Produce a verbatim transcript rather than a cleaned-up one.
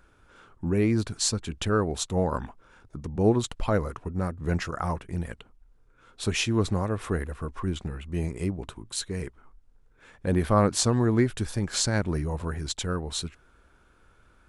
raised such a terrible storm that the boldest pilot would not venture out in it. So she was not afraid of her prisoners being able to escape, and he found it some relief to think sadly over his terrible situation.